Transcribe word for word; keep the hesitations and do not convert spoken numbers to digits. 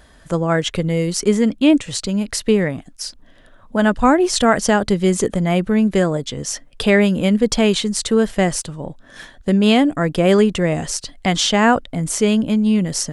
the large canoes is an interesting experience. When a party starts out to visit the neighboring villages, carrying invitations to a festival, the men are gaily dressed and shout and sing in unison.